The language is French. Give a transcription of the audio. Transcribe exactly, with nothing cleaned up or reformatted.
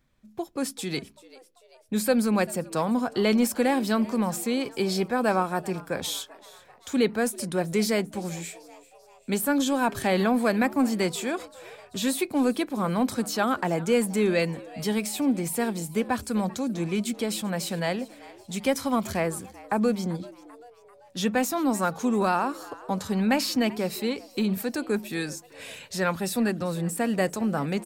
Pour postuler. Nous sommes au mois de septembre, l'année scolaire vient de commencer et j'ai peur d'avoir raté le coche. Tous les postes doivent déjà être pourvus. Mais cinq jours après l'envoi de ma candidature, je suis convoquée pour un entretien à la D S D E N, Direction des services départementaux de l'éducation nationale, du quatre-vingt-treize, à Bobigny. Je patiente dans un couloir, entre une machine à café et une photocopieuse. J'ai l'impression d'être dans une salle d'attente d'un médecin.